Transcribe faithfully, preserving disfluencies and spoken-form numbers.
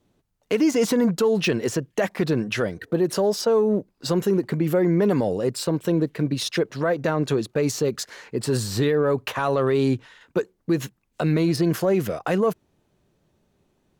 It is, it's an indulgent, it's a decadent drink, but it's also something that can be very minimal. It's something that can be stripped right down to its basics. It's a zero calorie, but with amazing flavor. I love